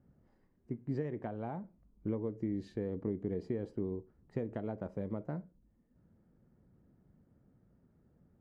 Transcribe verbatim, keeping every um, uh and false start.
την ξέρει καλά, λόγω της προϋπηρεσίας του, ξέρει καλά τα θέματα.